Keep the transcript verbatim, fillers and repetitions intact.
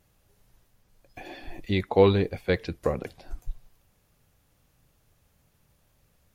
E. coli affected product.